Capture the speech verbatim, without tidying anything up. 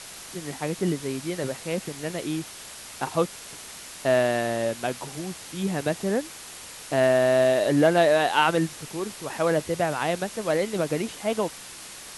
ان الحاجات اللي زي دي انا بخاف ان انا ايه احط آه مجهود فيها مثلا، آه اللي انا اعمل في كورس واحاول اتابع معاه مثلا، ولا اني ما جاليش حاجه